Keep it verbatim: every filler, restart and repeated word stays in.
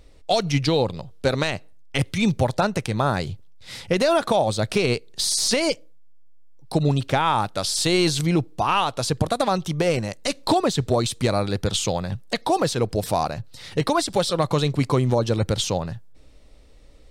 oggigiorno per me è più importante che mai. Ed è una cosa che, se comunicata, se sviluppata, se portata avanti bene, è come se può ispirare le persone, è come se lo può fare, è come se può essere una cosa in cui coinvolgere le persone.